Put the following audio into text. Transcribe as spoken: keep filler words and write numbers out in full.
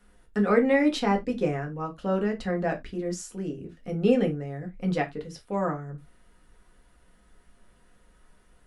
An ordinary chat began while Clodagh turned up Peter's sleeve and, kneeling there, injected his forearm.